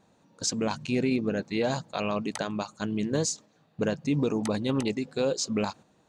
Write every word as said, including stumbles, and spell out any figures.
ke sebelah kiri berarti ya. Kalau ditambahkan minus berarti berubahnya menjadi ke sebelah